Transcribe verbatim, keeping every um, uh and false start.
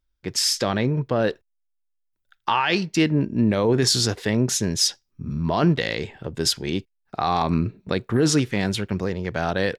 It's stunning, but I didn't know this was a thing since Monday of this week. Um, like Grizzly fans were complaining about it.